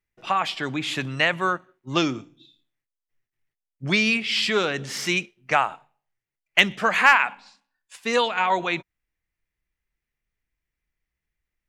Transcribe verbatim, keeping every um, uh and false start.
posture we should never lose. We should seek God and perhaps feel our way